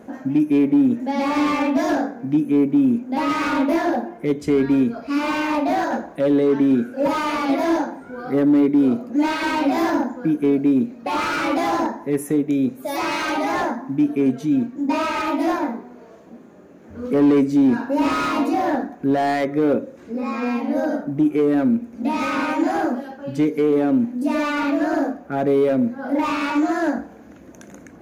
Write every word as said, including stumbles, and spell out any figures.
B A D bad, D A D bad, H A D had, L A D lad, M A D mad, P A D bad, S A D sad, B A G bad, L A G lag, lag, lag, D A M dam, J A M jam, R A M ram.